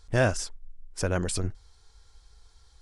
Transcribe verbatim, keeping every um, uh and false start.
"Yes," said Emerson.